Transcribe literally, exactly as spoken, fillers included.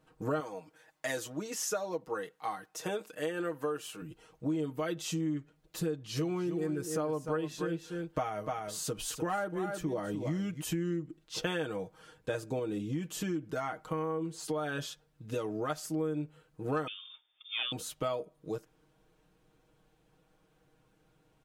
realm. As we celebrate our tenth anniversary, we invite you to join, join in the in celebration, celebration by, by subscribing, subscribing to our to YouTube our channel. That's going to youtube.com slash the wrestling realm, spelled with